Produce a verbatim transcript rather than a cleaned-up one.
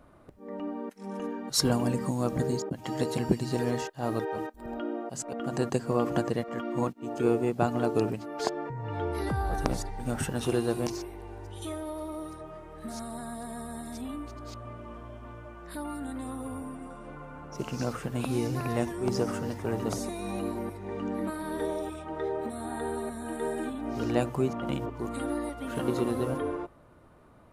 আসসালামু আলাইকুম, আপনাদের স্মার্ট টেকনিক্যাল ভিডিও চ্যানেলে স্বাগত। আজকে আপনাদের দেখাবো আপনাদের অ্যান্ড্রয়েড ফোনটি কীভাবে বাংলা করবেন। প্রথমে সেটিং অপশনে চলে যাবেন। সেটিং অপশনে গিয়ে ল্যাঙ্গুয়েজ অপশনে চলে যাবেন। ল্যাঙ্গুয়েজ মানে ইনপুট অপশনে চলে যাবেন।